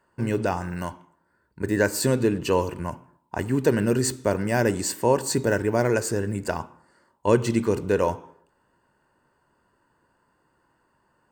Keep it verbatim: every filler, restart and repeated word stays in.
mio danno. Meditazione del giorno. Aiutami a non risparmiare gli sforzi per arrivare alla serenità. Oggi ricorderò